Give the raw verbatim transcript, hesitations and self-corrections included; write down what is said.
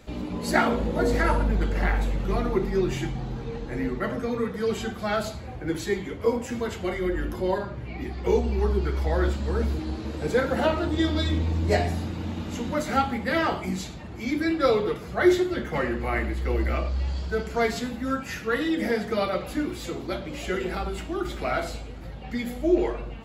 Sally, what's happened in the past? You've gone to a dealership, and you remember going to a dealership class and them saying you owe too much money on your car, you owe more than the car is worth? Has that ever happened to you, Lee? Yes. So what's happening now is, even though the price of the car you're buying is going up, the price of your trade has gone up too. So let me show you how this works, class, before